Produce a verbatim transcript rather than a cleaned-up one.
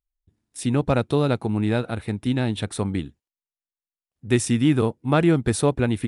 sino para toda la comunidad argentina en Jacksonville. Decidido, Mario empezó a planificar